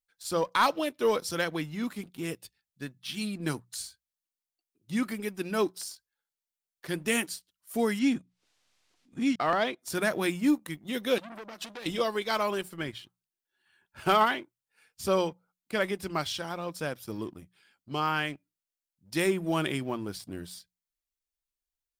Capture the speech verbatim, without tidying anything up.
So I went through it so that way you can get the G notes. You can get the notes condensed for you. All right. So that way you can, you're good. You can go about your day. You already got all the information. All right. So can I get to my shout outs? Absolutely. My day one A one listeners.